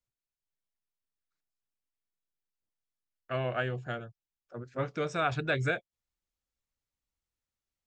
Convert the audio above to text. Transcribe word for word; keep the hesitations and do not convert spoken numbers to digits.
اه ايوه فعلا. طب اتفرجت مثلا على شد اجزاء؟